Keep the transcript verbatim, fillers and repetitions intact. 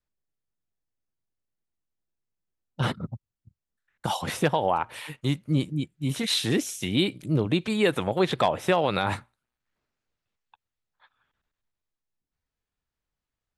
搞笑啊！你你你你去实习，努力毕业，怎么会是搞笑呢？